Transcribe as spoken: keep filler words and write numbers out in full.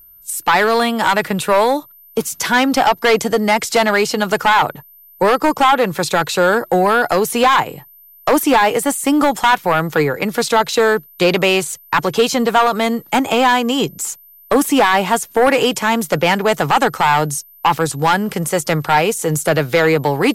Spiraling out of control? It's time to upgrade to the next generation of the cloud. Oracle Cloud Infrastructure, or O C I. O C I is a single platform for your infrastructure, database, application development, and A I needs. O C I has four to eight times the bandwidth of other clouds, offers one consistent price instead of variable